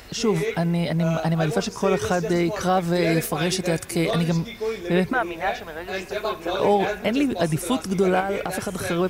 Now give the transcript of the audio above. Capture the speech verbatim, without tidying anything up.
שוב, אני, אני, אני מעדיפה שכל אחד יקרא ויפרש את זה, כי אני גם באמת מאמינה שמרגע שזה אור, אין לי עדיפות גדולה על אף אחד אחר